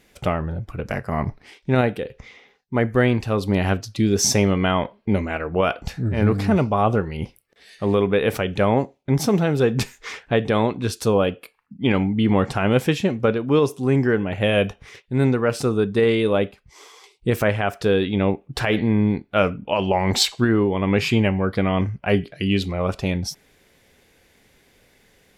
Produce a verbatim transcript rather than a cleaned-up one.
arm and then put it back on. You know, I get, my brain tells me I have to do the same amount no matter what. Mm-hmm. And it'll kind of bother me a little bit if I don't. And sometimes I, I don't, just to like, you know, be more time efficient, but it will linger in my head. And then the rest of the day, like if I have to, you know, tighten a, a long screw on a machine I'm working on, I, I use my left hand.